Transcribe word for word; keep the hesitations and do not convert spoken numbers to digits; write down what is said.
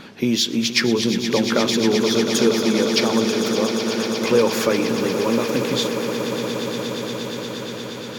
He's he's chosen Doncaster Rovers out to the uh, challenge for that playoff fight, and they won. I think he's